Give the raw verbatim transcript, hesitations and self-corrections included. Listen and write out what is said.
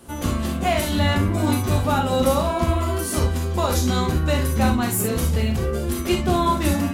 Ele é muito valoroso, pois não perca mais seu tempo e tome um